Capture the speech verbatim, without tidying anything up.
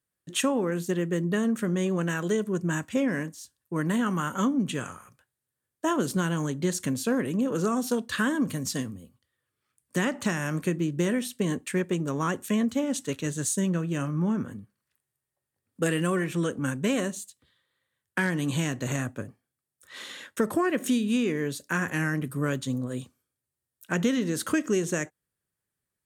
The chores that had been done for me when I lived with my parents were now my own job. That was not only disconcerting, it was also time-consuming. That time could be better spent tripping the light fantastic as a single young woman. But in order to look my best, ironing had to happen. For quite a few years, I ironed grudgingly. I did it as quickly as I could.